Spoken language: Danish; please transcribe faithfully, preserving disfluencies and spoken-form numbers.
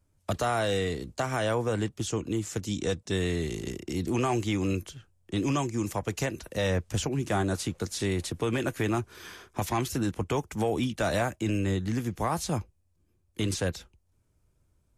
Og der, øh, der har jeg jo været lidt besundelig, fordi at øh, et unavngivet, en unavngiven fabrikant af personhygiejneartikler til, til både mænd og kvinder har fremstillet et produkt, hvor i der er en øh, lille vibrator indsat.